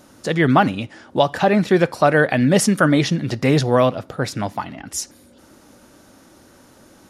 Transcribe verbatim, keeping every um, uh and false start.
of your money while cutting through the clutter and misinformation in today's world of personal finance.